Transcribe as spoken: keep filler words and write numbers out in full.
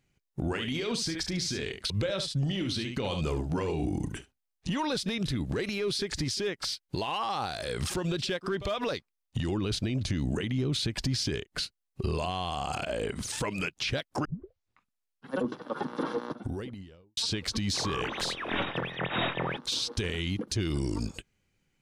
Radio sixty-six, best music on the road. You're listening to Radio sixty-six, live from the Czech Republic. You're listening to Radio sixty-six, live from the Czech Republic. Radio sixty-six. Stay tuned.